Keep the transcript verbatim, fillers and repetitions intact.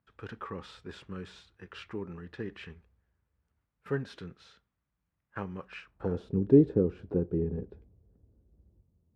to put across this most extraordinary teaching. For instance, how much personal detail should there be in it?